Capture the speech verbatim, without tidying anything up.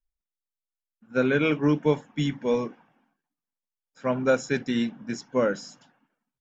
The little group of people from the city dispersed.